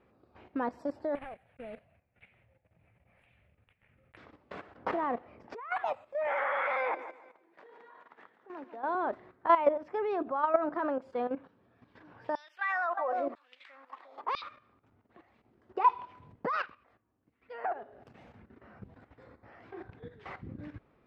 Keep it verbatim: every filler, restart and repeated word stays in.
My sister helps me. Get out of Genesis! Oh my god. Alright, there's gonna be a ballroom coming soon. So that's my little horse. Ah! Get back!